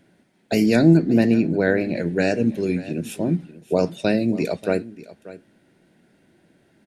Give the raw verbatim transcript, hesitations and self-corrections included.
A young many wearing a red and blue uniform while playing the upright